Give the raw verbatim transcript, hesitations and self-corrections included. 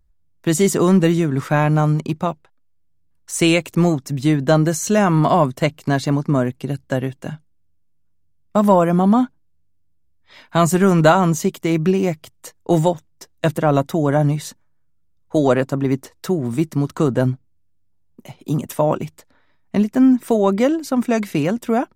Precis under julstjärnan i papp. Sekt motbjudande slem avtecknar sig mot mörkret där ute. Vad var det, mamma? Hans runda ansikte är blekt och vått efter alla tårar nyss. Håret har blivit tovigt mot kudden. Inget farligt. En liten fågel som flög fel, tror jag.